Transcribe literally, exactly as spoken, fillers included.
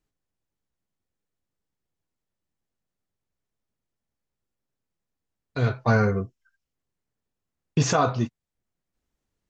Evet, bayağı uygun. Bir saatlik.